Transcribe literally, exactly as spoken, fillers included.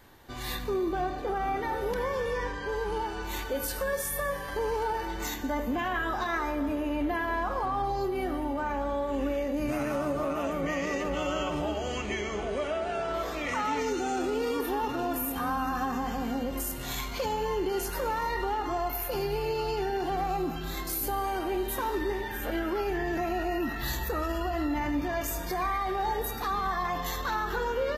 But when I'm way up here, it's crystal clear that now I need a whole new world with you. Now I need a whole new world with Unbelievable you. Sights, indescribable feeling, soaring, tumbling, freewheeling through an endless diamond sky. I